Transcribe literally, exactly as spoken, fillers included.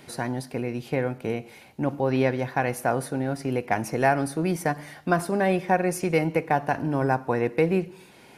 años que le dijeron que no podía viajar a Estados Unidos y le cancelaron su visa, más una hija residente, Cata, no la puede pedir.